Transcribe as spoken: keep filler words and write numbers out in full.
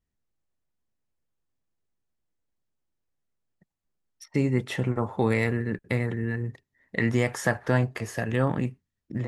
Sí, de hecho lo jugué el, el, el día exacto en que salió y le